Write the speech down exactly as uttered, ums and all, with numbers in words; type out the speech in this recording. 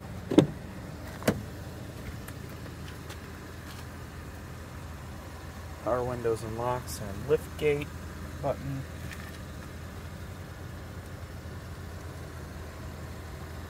Power windows and locks and lift gate button.